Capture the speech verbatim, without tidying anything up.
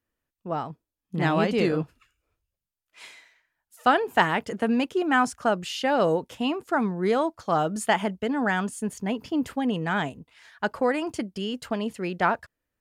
Well, now, now I do. do. Fun fact, the Mickey Mouse Club show came from real clubs that had been around since nineteen twenty-nine, according to D twenty-three dot com.